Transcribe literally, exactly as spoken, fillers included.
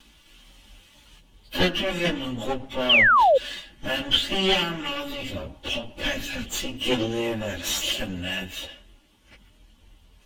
Dydw i ddim yn gwybod. Mae'n rhy anodd i gael popeth at ei gilydd ers llynedd.